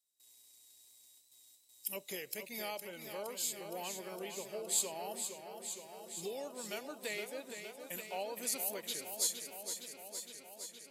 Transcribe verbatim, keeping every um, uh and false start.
Okay, picking okay, up picking in up verse in one, we're going to read the whole psalm. Lord, remember David and all of his afflictions.